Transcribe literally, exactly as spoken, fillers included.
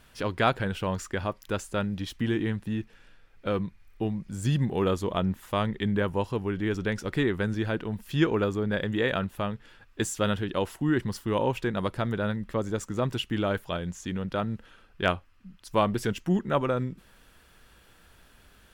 ich auch gar keine Chance gehabt, dass dann die Spiele irgendwie ähm, um sieben oder so anfangen in der Woche, wo du dir so denkst, okay, wenn sie halt um vier oder so in der N B A anfangen, ist zwar natürlich auch früh, ich muss früher aufstehen, aber kann mir dann quasi das gesamte Spiel live reinziehen und dann, ja, zwar ein bisschen sputen, aber dann